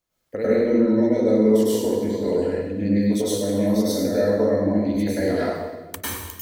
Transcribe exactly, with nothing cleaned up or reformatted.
Prendo il nome dal loro sportitore, il nemico spagnolo Santiago Ramón y Cajal.